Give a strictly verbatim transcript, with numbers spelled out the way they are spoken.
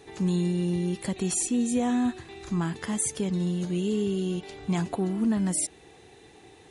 ny katesizy a mahakasika ny hoe ny ankohonana